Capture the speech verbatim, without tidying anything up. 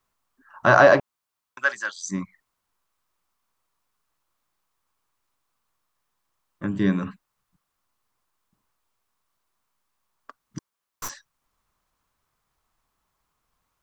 Hai, hai vandalizarse, sí, entiendo.